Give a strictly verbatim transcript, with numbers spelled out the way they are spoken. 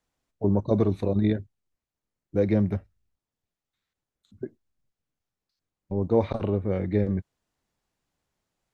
والمقابر الفرعونيه. لا جامده. هو الجو حر جامد.